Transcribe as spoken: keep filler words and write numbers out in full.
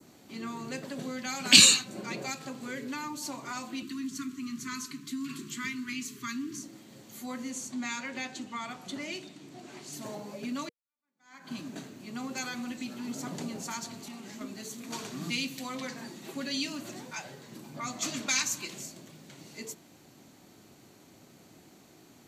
you know, let the word out. I got, I got the word now, so I'll be doing something in Saskatoon to try and raise funds for this matter that you brought up today. So, you know, backing. You know that I'm going to be doing something in Saskatoon from this day forward for the youth. I, I'll choose baskets. It's